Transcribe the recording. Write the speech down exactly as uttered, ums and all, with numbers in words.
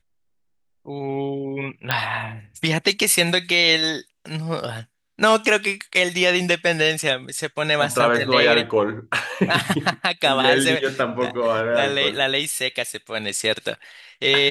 Uh, ah, fíjate que siento que el... No, ah, no, creo que el día de independencia se pone Otra bastante vez no hay alegre. alcohol. El día Cabal, del se- niño la, tampoco va a haber la ley, alcohol. la ley seca se pone, ¿cierto?